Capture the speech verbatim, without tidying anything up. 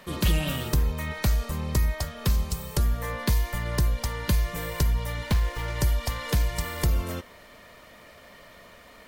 이 게임